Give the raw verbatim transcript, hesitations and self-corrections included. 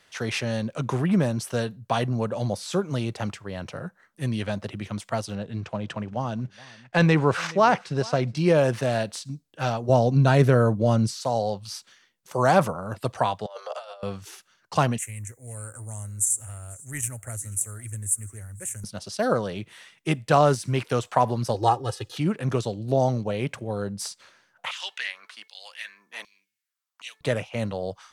arbitration agreements that Biden would almost certainly attempt to re-enter in the event that he becomes president in twenty twenty-one. And they reflect this idea that uh, while neither one solves forever the problem of climate change or Iran's uh, regional presence or even its nuclear ambitions necessarily, it does make those problems a lot less acute and goes a long way towards helping people and, and you know, get a handle